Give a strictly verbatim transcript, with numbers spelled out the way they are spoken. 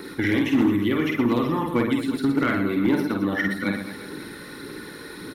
Женщинам и девочкам должно отводиться центральное место в наших стратегиях.